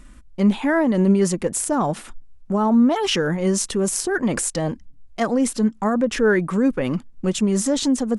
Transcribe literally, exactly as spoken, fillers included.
Inherent in the music itself, while measure is to a certain extent at least an arbitrary grouping which musicians have